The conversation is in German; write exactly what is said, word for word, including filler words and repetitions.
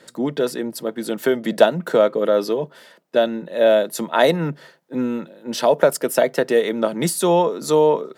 ist gut, dass eben zum Beispiel so ein Film wie Dunkirk oder so dann äh, zum einen einen Schauplatz gezeigt hat, der eben noch nicht so, so